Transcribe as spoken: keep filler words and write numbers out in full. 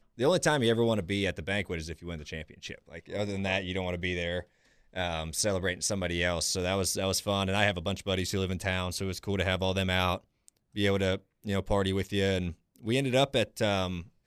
The only time you ever want to be at the banquet is if you win the championship. Like, other than that, you don't want to be there um, celebrating somebody else. So that was that was fun. And I have a bunch of buddies who live in town, so it was cool to have all them out, be able to, you know, party with you. And we ended up at um,